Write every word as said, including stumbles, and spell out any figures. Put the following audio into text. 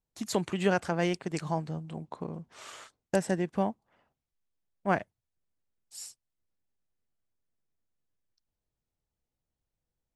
petites sont plus dures à travailler que des grandes, hein, donc euh, ça, ça dépend. Ouais.